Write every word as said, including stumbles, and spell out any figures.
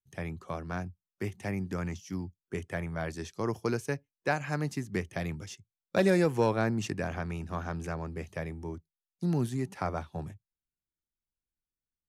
بهترین کارمند، بهترین دانشجو، بهترین ورزشکار و خلاصه در همه چیز بهترین باشی. ولی آیا واقعاً میشه در همه اینها همزمان بهترین بود؟ این موضوع توهمه.